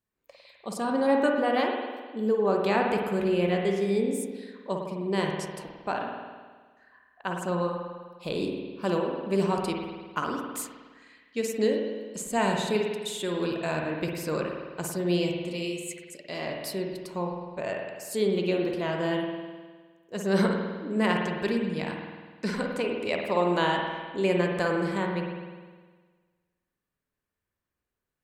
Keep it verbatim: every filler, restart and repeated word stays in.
Och så har vi några bubblare, låga dekorerade jeans och nöttoppar. Alltså, hej, hallå, vill ha typ allt. Just nu, särskilt kjol över byxor, asymmetriskt, eh, tubtopp, eh, synliga underkläder. Alltså, nätbrynja. Då tänkte jag på när Lena Dunham